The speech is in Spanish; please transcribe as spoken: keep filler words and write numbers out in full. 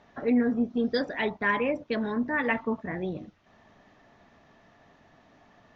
en los distintos altares que monta la cofradía.